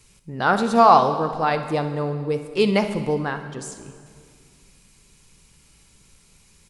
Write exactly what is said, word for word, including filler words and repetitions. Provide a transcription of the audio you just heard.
"Not at all," replied the unknown with ineffable majesty.